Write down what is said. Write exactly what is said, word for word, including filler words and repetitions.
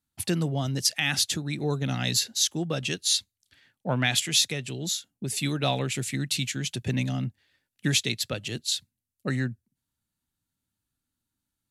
often the one that's asked to reorganize school budgets or master schedules with fewer dollars or fewer teachers, depending on your state's budgets or your